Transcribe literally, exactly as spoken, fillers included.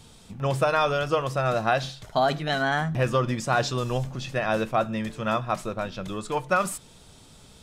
نهصد و نود و نه هزار و نهصد و نود و هشت. پاک به من. هزار و دویست و هشتاد و نه کوچکترین عدد فرد نمیتونم. هفتصد و پنج درست گفتم.